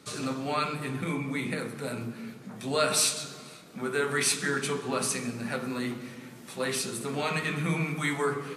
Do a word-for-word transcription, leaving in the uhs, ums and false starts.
and the one in whom we have been blessed with every spiritual blessing in the heavenly places, the one in whom we were